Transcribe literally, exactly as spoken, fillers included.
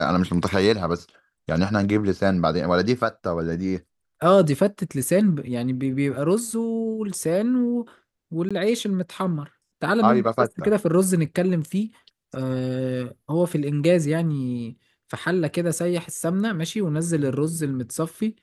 انا مش متخيلها بس. يعني احنا هنجيب لسان بعدين، ولا دي فتة ولا دي ايه؟ اه دي فتة لسان، ب- يعني بي- بيبقى رز ولسان و... والعيش المتحمر. تعال اه نقعد يبقى بس فتة. كده في الرز نتكلم فيه. آه هو في الإنجاز يعني، في حلة كده سيح السمنة ماشي، ونزل الرز المتصفي